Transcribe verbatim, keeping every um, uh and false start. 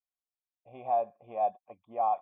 he had he had a Gyak